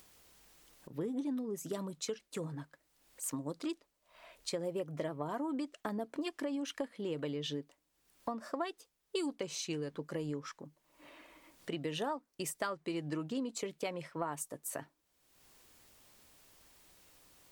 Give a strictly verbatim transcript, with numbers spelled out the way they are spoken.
Выглянул из ямы чертенок. Смотрит. Человек дрова рубит, а на пне краюшка хлеба лежит. Он хвать и утащил эту краюшку. Прибежал и стал перед другими чертями хвастаться.